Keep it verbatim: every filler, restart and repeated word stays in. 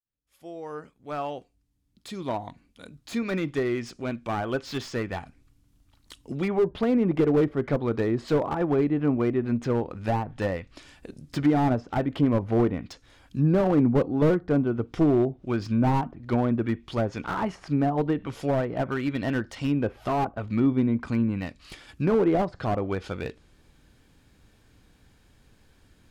for, well, too long. Too many days went by, let's just say that. We were planning to get away for a couple of days, so I waited and waited until that day. To be honest, I became avoidant. Knowing what lurked under the pool was not going to be pleasant. I smelled it before I ever even entertained the thought of moving and cleaning it. Nobody else caught a whiff of it.